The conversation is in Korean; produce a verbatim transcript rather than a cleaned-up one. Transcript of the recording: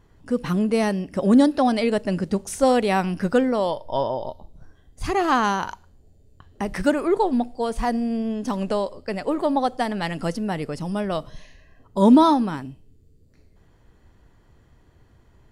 그 방대한 그 오 년 동안 읽었던 그 독서량 그걸로 어, 살아 아, 그거를 울고 먹고 산 정도, 그냥 울고 먹었다는 말은 거짓말이고 정말로 어마어마한